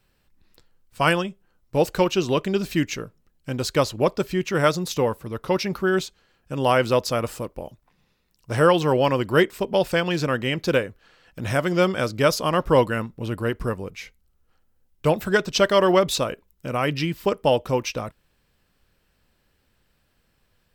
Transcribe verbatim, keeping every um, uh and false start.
Finally, both coaches look into the future and discuss what the future has in store for their coaching careers and lives outside of football. The Harrells are one of the great football families in our game today, and having them as guests on our program was a great privilege. Don't forget to check out our website at i g football coach dot com.